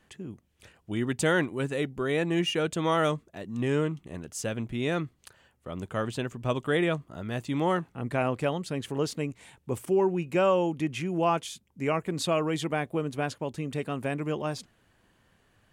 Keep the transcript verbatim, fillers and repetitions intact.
two. We return with a brand new show tomorrow at noon and at seven p.m. From the Carver Center for Public Radio, I'm Matthew Moore. I'm Kyle Kellums. Thanks for listening. Before we go, did you watch the Arkansas Razorback women's basketball team take on Vanderbilt last night?